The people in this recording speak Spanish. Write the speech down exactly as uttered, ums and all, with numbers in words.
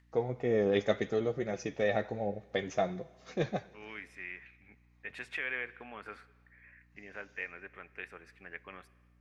Como que el capítulo final sí te deja como pensando. Uy, sí. De hecho es chévere ver como esas líneas alternas de pronto de historias que uno haya conocido.